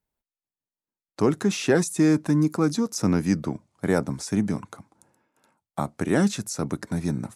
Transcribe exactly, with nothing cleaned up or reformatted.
Только счастье это не кладется на виду рядом с ребенком, а прячется обыкновенно